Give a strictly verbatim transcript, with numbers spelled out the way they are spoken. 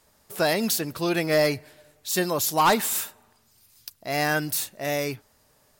things, including a sinless life and a